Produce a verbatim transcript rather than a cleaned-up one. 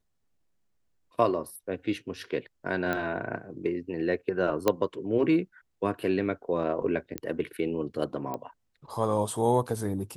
خلاص مفيش مشكلة، أنا بإذن الله كده أظبط أموري وهكلمك وأقول لك نتقابل فين ونتغدى مع بعض. خلاص، وهو كذلك.